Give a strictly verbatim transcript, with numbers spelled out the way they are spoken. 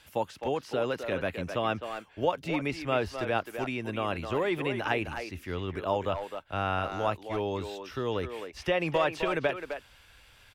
Fox Sports, so let's go back in time. What do you miss most about footy in the nineties, or even in the eighties, if you're a little bit older, uh, like yours truly? Standing by too in about